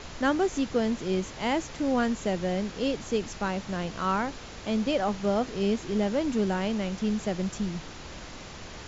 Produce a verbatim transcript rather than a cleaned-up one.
Number sequence is S two one seven eight six five nine R and date of birth is eleven July nineteen seventy.